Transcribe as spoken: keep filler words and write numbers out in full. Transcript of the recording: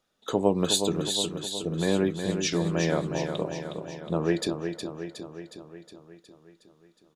Cover Mysteries, The Mary Pinchot Meyer Murder, narrated